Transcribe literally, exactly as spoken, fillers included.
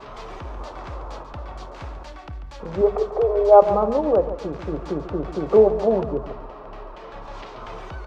Если ты меня обманула, ты, ты, ты, ты, ты, то будет.